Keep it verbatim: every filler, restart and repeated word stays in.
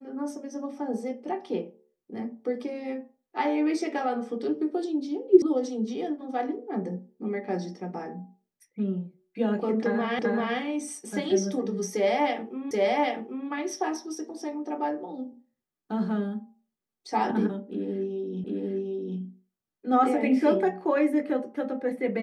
Nossa, mas eu vou fazer pra quê? Né, porque aí vai chegar lá no futuro, porque hoje em dia hoje em dia não vale nada no mercado de trabalho. Sim, pior que Quanto tá mais tá mais tá sem sendo estudo assim. você é você é, mais fácil você consegue um trabalho bom. Aham. Sabe? Aham. E e Nossa, é, tem tanta enfim. coisa que eu que eu tô percebendo